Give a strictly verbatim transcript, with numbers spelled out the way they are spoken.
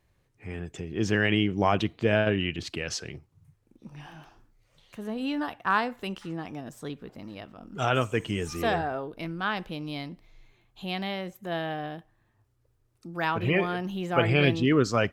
Annotation. Is there any logic to that, or are you just guessing? Because he's not. I think he's not going to sleep with any of them. I don't think he is either. So, in my opinion, Hannah is the rowdy Hannah, one. He's but Hannah been, G was like